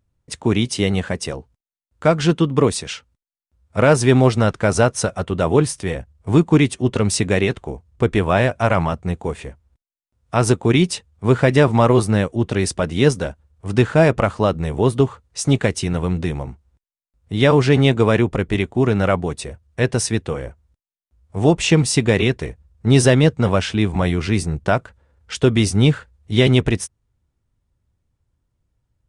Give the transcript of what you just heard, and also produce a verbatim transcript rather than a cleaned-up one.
Курить я не хотел. Как же тут бросишь? Разве можно отказаться от удовольствия выкурить утром сигаретку, попивая ароматный кофе? А закурить, выходя в морозное утро из подъезда, вдыхая прохладный воздух с никотиновым дымом. Я уже не говорю про перекуры на работе, это святое. В общем, сигареты незаметно вошли в мою жизнь так, что без них я не представляю.